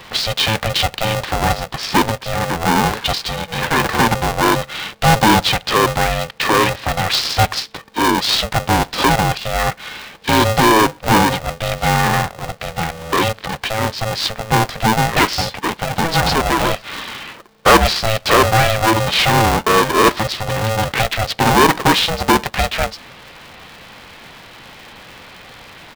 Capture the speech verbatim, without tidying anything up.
C Championship game for was it the seventh year in a row, just an incredible run. Bill Belichick, Tom Brady trying for their sixth uh, Super Bowl total here, and uh, well, it would be their, would it be their ninth appearance in the Super Bowl together? Yes, I think that's exactly right. Obviously, Tom Brady running the show, uh, the offense for the New England Patriots, but a lot of questions about the Patriots.